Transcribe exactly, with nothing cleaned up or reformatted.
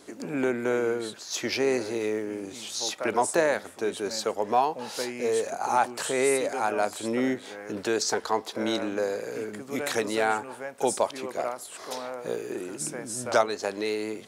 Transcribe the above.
Le, le sujet supplémentaire de, de ce roman euh, a trait à la venue de cinquante mille euh, Ukrainiens au Portugal. Euh, dans les années